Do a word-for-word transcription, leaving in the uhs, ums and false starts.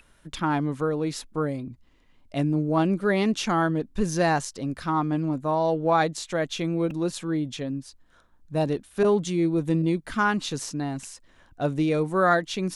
time of early spring, and the one grand charm it possessed in common with all wide-stretching woodless regions, that it filled you with a new consciousness of the overarching